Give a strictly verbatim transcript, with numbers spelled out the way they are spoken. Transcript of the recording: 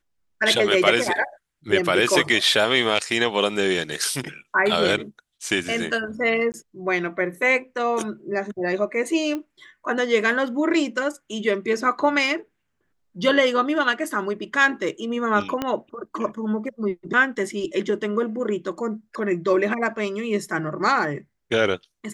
para que Ya el me de ella parece, quedara me bien parece que picoso. ya me imagino por dónde viene. Ahí A ver, viene. sí, sí, sí. Entonces, bueno, perfecto. La señora dijo que sí. Cuando llegan los burritos y yo empiezo a comer, yo le digo a mi mamá que está muy picante y mi mamá Mm, como, "¿Por- co- como que muy picante, si yo tengo el burrito con, con el doble jalapeño y está normal. claro.